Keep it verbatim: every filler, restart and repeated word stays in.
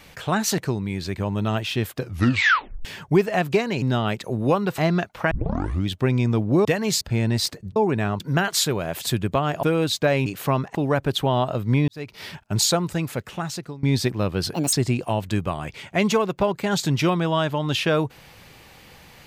Classical music on the night shift at Vish. With Evgeny Knight, wonderful M. Pre, who's bringing the world Dennis pianist renowned Matsuev to Dubai Thursday from a full repertoire of music and something for classical music lovers in the city of Dubai. Enjoy the podcast and join me live on the show.